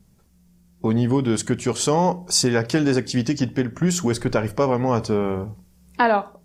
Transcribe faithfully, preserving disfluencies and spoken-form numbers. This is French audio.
Au niveau de ce que tu ressens, c'est laquelle des activités qui te plaît le plus ou est-ce que tu n'arrives pas vraiment à te... Alors,